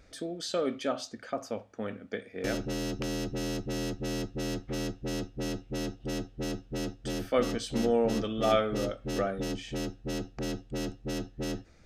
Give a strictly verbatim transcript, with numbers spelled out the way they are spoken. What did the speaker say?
To also adjust the cutoff point a bit here, to focus more on the lower range.